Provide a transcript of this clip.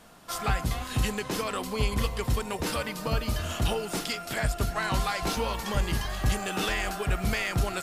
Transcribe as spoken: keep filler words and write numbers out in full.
Like in the gutter, we ain't looking for no cutty buddy. Hoes get passed around like drug money. In the land where the man wanna